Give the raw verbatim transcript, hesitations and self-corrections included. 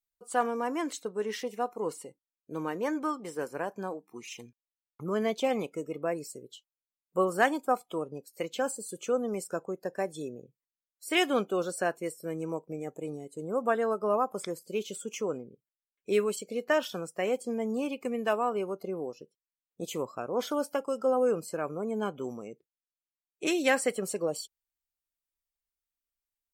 Тот самый момент, чтобы решить вопросы, но момент был безвозвратно упущен. Мой начальник, Игорь Борисович, был занят во вторник, встречался с учеными из какой-то академии. В среду он тоже, соответственно, не мог меня принять. У него болела голова после встречи с учеными, и его секретарша настоятельно не рекомендовала его тревожить. Ничего хорошего с такой головой он все равно не надумает. И я с этим согласилась.